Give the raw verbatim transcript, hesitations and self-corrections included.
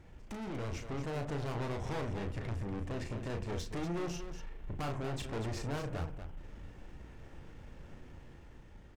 Τήλος, που ήθελα τα ζαγοροχώρια και καθηγητές και τέτοιος. Τήλος, υπάρχουν έτσι πολύ συνάρτα.